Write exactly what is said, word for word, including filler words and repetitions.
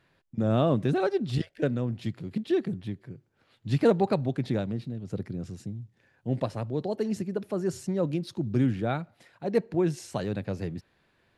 Não, não tem esse negócio de dica, não, dica. Que dica, dica? Dica era boca a boca antigamente, né? Quando você era criança assim. Vamos passar por outro. Ó, tem isso aqui, dá pra fazer assim, alguém descobriu já. Aí depois saiu naquelas revistas.